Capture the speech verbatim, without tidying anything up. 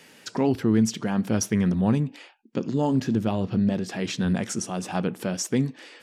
scroll through Instagram first thing in the morning, but long to develop a meditation and exercise habit first thing.